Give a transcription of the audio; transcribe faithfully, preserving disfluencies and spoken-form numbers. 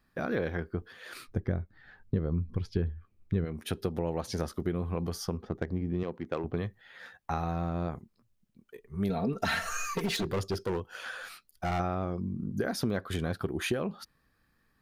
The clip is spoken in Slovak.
ja neviem, ako taká, neviem, proste neviem, čo to bolo vlastne za skupinu, lebo som sa tak nikdy neopýtal úplne. A Milan, išli proste spolu. A ja som akože najskôr ušiel